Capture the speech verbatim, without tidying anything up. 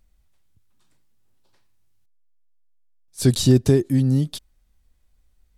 Ce qui était unique